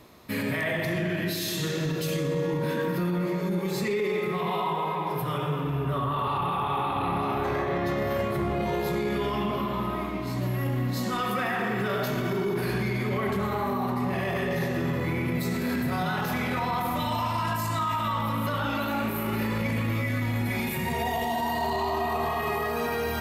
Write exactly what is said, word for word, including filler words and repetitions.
And listen to the music of the night. Close your eyes and surrender to your darkest dreams. That your thoughts of the life you knew before.